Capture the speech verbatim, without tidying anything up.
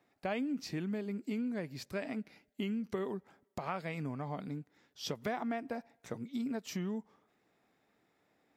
Der er ingen tilmelding, ingen registrering, ingen bøvl, bare ren underholdning. Så hver mandag klokken enogtyve